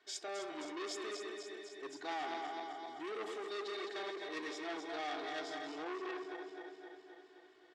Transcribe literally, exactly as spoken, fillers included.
Stone, you missed it, it's gone. Beautiful legend coming, it is not gone, it has been moved.